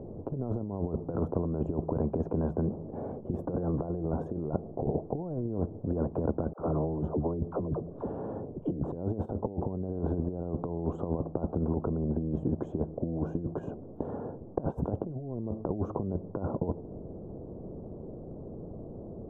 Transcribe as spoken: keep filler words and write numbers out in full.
Sen asemaa voi perustella myös joukkueiden keskinäisten historian välillä, sillä K K ei ole vielä kertaakaan Oulussa voittanut. Itse asiassa K K:n edelliset vierailut Oulussa ovat päättyneet lukemiin viisi yksi ja kuusi yksi. Tästäkin huolimatta uskon, että